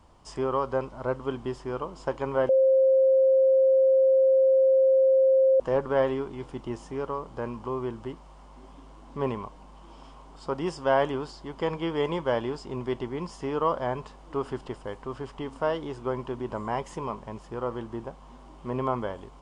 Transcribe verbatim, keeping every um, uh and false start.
zero, then red will be zero. Second value, third value, if it is zero, then blue will be minimum. So these values, you can give any values in between zero and two fifty-five. two fifty-five is going to be the maximum and zero will be the minimum value.